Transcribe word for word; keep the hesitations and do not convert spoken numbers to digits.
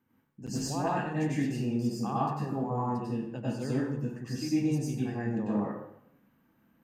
The SWAT and entry teams often go on to observe the proceedings behind the door.